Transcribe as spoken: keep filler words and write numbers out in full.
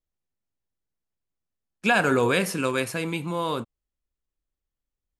Claro, lo ves, lo ves ahí mismo.